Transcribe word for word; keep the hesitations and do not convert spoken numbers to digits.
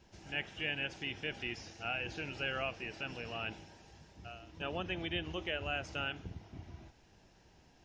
next-gen S P fifties uh, as soon as they were off the assembly line. Uh, now, one thing we didn't look at last time